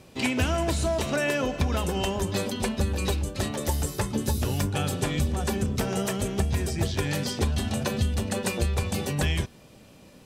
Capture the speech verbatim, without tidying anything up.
Que não sofreu por amor, nunca vi fazer tanta exigência.